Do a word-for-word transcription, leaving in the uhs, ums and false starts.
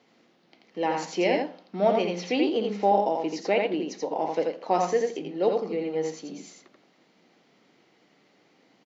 Last year, more than three in four of its graduates were offered courses in local universities.